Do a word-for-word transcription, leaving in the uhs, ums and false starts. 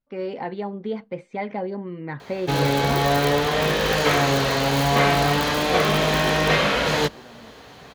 que había un día especial, que había una feria, ¿no?